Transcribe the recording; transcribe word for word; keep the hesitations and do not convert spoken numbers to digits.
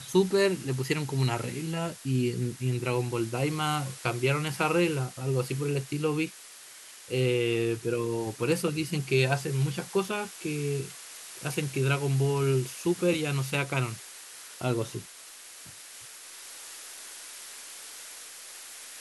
Super le pusieron como una regla y en, y en Dragon Ball Daima cambiaron esa regla, algo así por el estilo vi. Eh, pero por eso dicen que hacen muchas cosas que hacen que Dragon Ball Super ya no sea canon, algo así.